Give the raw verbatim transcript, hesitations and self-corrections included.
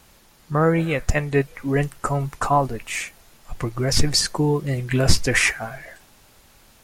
Murray attended Rendcomb College, a progressive school in Gloucestershire.